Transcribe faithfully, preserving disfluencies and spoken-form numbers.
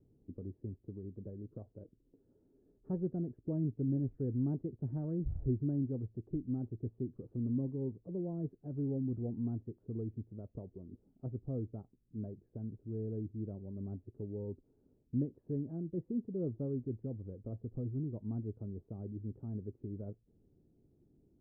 Everybody seems to read the Daily Prophet. Hagrid then explains the Ministry of Magic to Harry, whose main job is to keep magic a secret from the Muggles, otherwise everyone would want magic solutions to their problems. I suppose that makes sense, really. You don't want the magical world mixing, and they seem to do a very good job of it, but I suppose when you've got magic on your side, you can kind of achieve